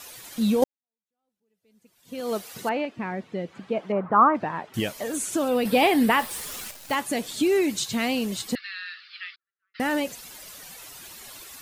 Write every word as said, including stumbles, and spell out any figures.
your job would have been to kill a player character to get their die back. Yep. So again, that's that's a huge change to the, you know, dynamics.